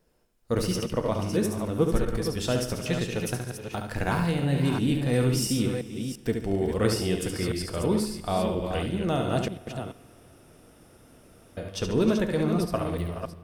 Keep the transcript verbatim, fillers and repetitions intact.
Російські пропагандисти на випередки спішать сторчити, що це «окраїна Великої Русі». Типу, Росія – це Київська Русь, а Україна – наче... Чи були ми такими насправді?